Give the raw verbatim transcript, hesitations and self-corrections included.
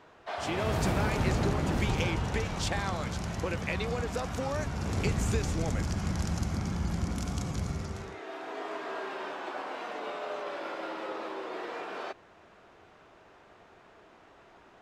She knows tonight is going to be a big challenge, but if anyone is up for it, it's this woman.